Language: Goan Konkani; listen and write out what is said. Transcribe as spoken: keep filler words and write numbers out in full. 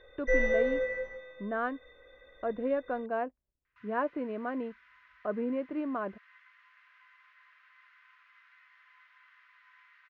गुट्टू पिल्लई, नान, अधेय कंगाल ह्या सिनेमांनी अभिनेत्री माधवी